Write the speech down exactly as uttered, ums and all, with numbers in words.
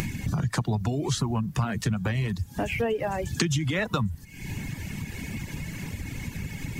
A couple of bolts that weren't packed in a bed. That's right, aye. Did you get them?